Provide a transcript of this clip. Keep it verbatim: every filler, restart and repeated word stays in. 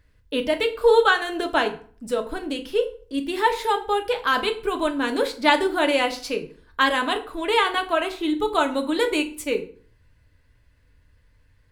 এটাতে খুব আনন্দ পাই যখন দেখি ইতিহাস সম্পর্কে আবেগপ্রবণ মানুষ জাদুঘরে আসছে আর আমার খুঁড়ে আনা করা শিল্পকর্মগুলো দেখছে।